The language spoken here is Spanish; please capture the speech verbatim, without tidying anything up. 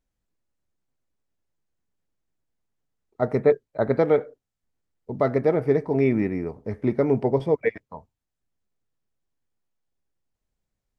¿A qué te, a qué te, re- ¿a qué te refieres con híbrido? Explícame un poco sobre esto.